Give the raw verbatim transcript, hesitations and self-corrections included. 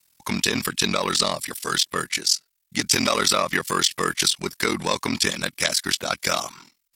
Welcome ten for ten dollars off your first purchase. Get ten dollars off your first purchase with code welcome ten at caskers dot com.